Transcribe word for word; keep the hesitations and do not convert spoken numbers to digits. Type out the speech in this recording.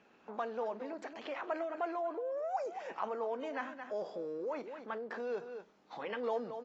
บอลโลนไม่รู้จักไอ้แค่บอลโลนบอลโลนอุ้ยบอลโลนนี่นะโอ้โหมันคือหอยนางรม